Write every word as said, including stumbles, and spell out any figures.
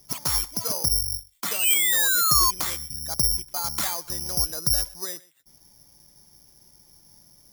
I'm so stunning on this remix. Got fifty-five thousand on the left wrist.